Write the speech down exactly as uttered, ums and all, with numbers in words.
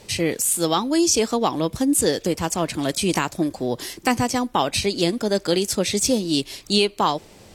是死亡威胁和网络喷子对他造成了巨大痛苦，但他将保持严格的隔离措施建议，以保